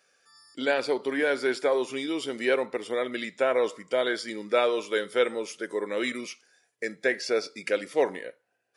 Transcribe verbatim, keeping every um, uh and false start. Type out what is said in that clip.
Las autoridades de Estados Unidos enviaron personal militar a hospitales inundados de enfermos de coronavirus en Texas y California.